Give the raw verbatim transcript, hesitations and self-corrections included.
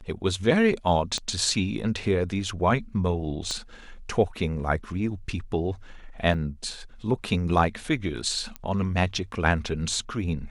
It was very odd to see and hear these white moles talking like real people and looking like figures on a magic lantern screen.